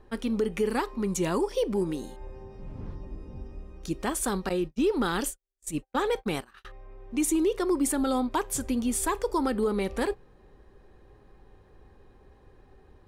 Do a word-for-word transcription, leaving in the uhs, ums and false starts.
makin bergerak menjauhi bumi. Kita sampai di Mars, si planet merah. Di sini kamu bisa melompat setinggi satu koma dua meter